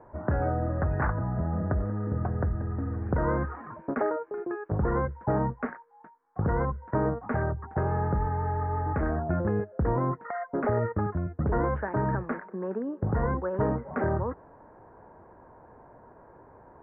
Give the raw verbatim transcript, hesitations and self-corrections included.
These tracks come with MIDI, waves,